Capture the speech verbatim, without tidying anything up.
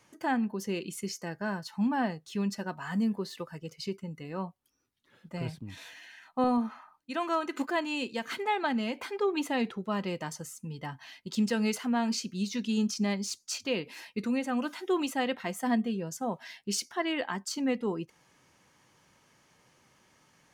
따뜻한 곳에 있으시다가 정말 기온차가 많은 곳으로 가게 되실 텐데요. 네. 그렇습니다. 어 이런 가운데 북한이 약 한 달 만에 탄도미사일 도발에 나섰습니다. 김정일 사망 십이 주기인 지난 십칠 일 동해상으로 탄도미사일을 발사한 데 이어서 십팔 일 아침에도 이